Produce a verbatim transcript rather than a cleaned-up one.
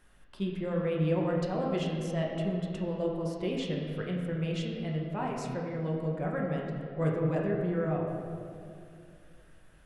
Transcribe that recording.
Keep your radio or television set tuned to a local station for information and advice from your local government or the Weather Bureau.